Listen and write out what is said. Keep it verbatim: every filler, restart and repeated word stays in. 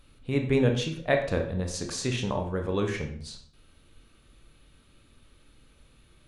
He had been a chief actor in a succession of revolutions.